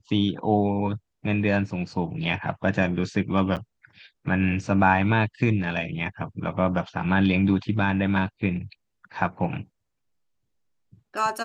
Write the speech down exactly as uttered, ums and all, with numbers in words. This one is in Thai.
ซี อี โอ เงินเดือนสูงๆเนี้ยครับก็จะรู้สึกว่าแบบมันสบายมากขึ้นอะไรเงี้ยครับแล้วก็แบบสามารถเลี้ยงดูที่บ้านได้มากขึ้นครับผมก็จะ